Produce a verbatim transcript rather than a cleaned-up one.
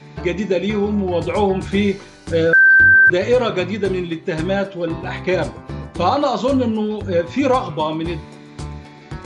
جديدة ليهم ووضعهم في دائرة جديدة من الاتهامات والأحكام. فأنا أظن أنه في رغبة من